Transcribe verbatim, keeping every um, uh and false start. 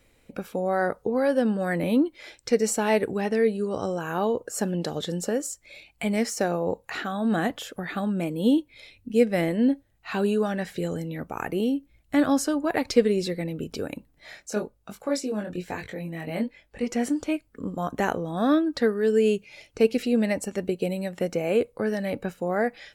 before or the morning to decide whether you will allow some indulgences, and if so, how much or how many, given how you want to feel in your body, and also what activities you're going to be doing. So, of course, you want to be factoring that in, but it doesn't take lo- that long to really take a few minutes at the beginning of the day or the night before